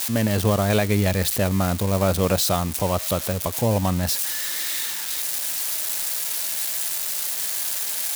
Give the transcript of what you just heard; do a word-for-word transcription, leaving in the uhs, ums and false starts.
menee suoraan eläkejärjestelmään. Tulevaisuudessa on povattu, että jopa kolmannes.